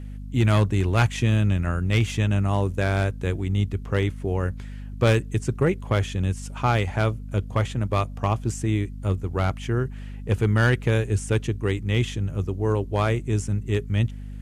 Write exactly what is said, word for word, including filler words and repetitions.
you know, the election and our nation and all of that that we need to pray for. But it's a great question. It's, hi, have a question about prophecy of the rapture. If America is such a great nation of the world, why isn't it mentioned?